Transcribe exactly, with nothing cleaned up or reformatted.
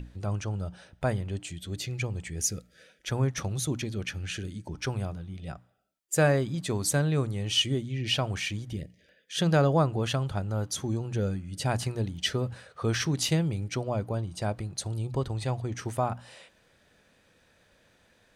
当中呢，扮演着举足轻重的角色，成为重塑这座城市的一股重要的力量。在一九三六年十月一日上午十一点，盛大的万国商团呢，簇拥着余洽清的礼车和数千名中外观礼嘉宾，从宁波同乡会出发，